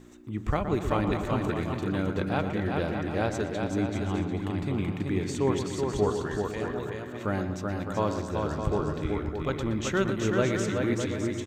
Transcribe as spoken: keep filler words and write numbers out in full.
You probably find it comforting to know that after your death, the assets you leave behind will continue to be a source of support for your family, friends, and the causes that are important to you. But to ensure that your legacy reaches